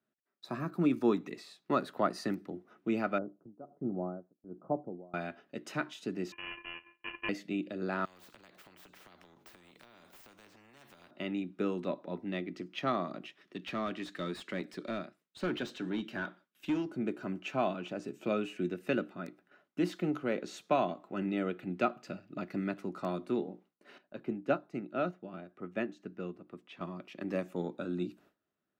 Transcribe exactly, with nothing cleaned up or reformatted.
So how can we avoid this? Well, it's quite simple. We have a conducting wire, a copper wire, attached to this, basically allows electrons to travel to the Earth. So there's never any build-up of negative charge. The charges go straight to Earth. So just to recap, fuel can become charged as it flows through the filler pipe. This can create a spark when near a conductor, like a metal car door. A conducting earth wire prevents the build-up of charge and therefore a leak.